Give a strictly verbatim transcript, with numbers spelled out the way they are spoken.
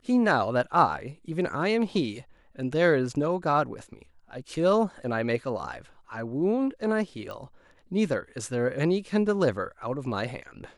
He now that I, even I am he, and there is no God with me. I kill, and I make alive. I wound, and I heal. Neither is there any can deliver out of my hand.